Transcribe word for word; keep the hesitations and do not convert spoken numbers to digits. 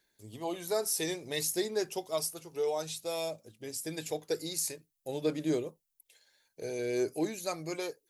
gibi. O yüzden senin mesleğin de çok aslında çok revanşta, mesleğin de çok da iyisin. Onu da biliyorum. Ee, o yüzden böyle